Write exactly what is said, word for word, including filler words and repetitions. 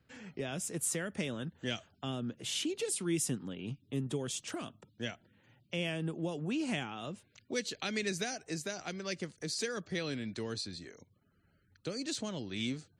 Yes, it's Sarah Palin. Yeah. Um, she just recently endorsed Trump. Yeah. And what we have... Which, I mean, is that, is that, I mean, like, if, if Sarah Palin endorses you, don't you just want to leave?